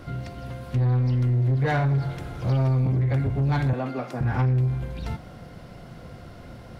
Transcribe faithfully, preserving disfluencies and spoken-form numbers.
yang juga uh, memberikan dukungan dalam pelaksanaan